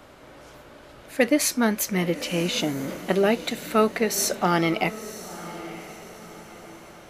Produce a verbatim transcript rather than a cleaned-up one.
For this month's meditation, I'd like to focus on an